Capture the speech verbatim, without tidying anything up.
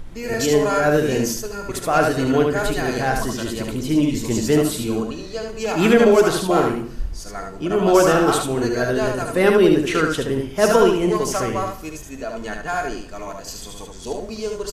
Again, rather than expositing one particular passage is to continue to convince you, even more this morning, even more than this morning, rather, that the family and the church have been heavily infiltrated